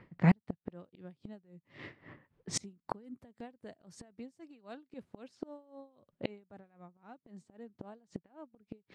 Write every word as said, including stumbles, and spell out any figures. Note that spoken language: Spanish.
cartas, pero imagínate, cincuenta cartas, o sea, piensa que igual que esfuerzo eh, para la mamá pensar en todas las etapas, porque